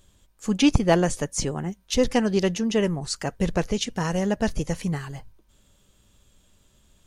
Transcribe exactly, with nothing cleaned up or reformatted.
Fuggiti dalla stazione, cercano di raggiungere Mosca per partecipare alla partita finale.